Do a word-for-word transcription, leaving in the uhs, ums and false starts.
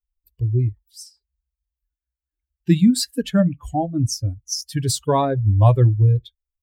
beliefs. The use of the term common sense to describe mother wit